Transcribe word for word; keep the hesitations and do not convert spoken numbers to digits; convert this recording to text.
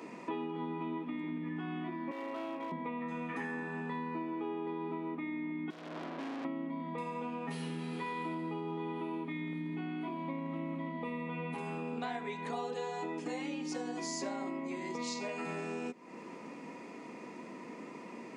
My recorder plays a song you say.